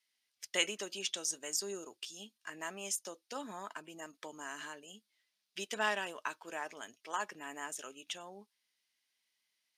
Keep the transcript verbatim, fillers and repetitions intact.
Vtedy totižto zväzujú ruky a namiesto toho, aby nám pomáhali, vytvárajú akurát len tlak na nás rodičov,